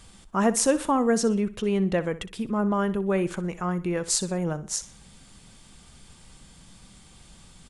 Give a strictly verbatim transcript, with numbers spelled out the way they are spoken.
I had so far resolutely endeavoured to keep my mind away from the idea of surveillance.